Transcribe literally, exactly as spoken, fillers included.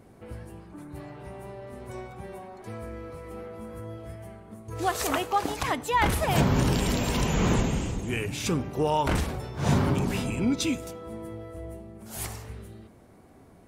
我想为光阴讨价去。愿圣光使你平静。